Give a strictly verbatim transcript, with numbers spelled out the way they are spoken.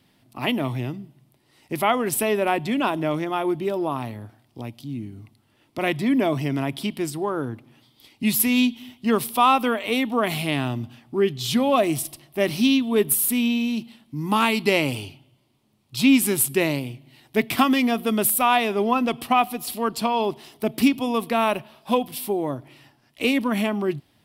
I know him. If I were to say that I do not know him, I would be a liar like you. But I do know him, and I keep his word. You see, your father Abraham rejoiced that he would see my day, Jesus' day, the coming of the Messiah, the one the prophets foretold, the people of God hoped for. Abraham rejoiced.